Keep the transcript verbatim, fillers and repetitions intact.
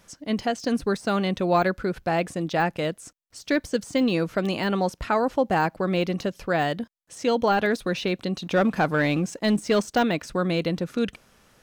Intestines were sewn into waterproof bags and jackets. Strips of sinew from the animal's powerful back were made into thread. Seal bladders were shaped into drum coverings, and seal stomachs were made into food.